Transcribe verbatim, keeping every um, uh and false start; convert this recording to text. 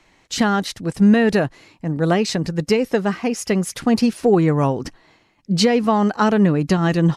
charged with murder in relation to the death of a Hastings twenty-four-year-old. Javon Aranui died in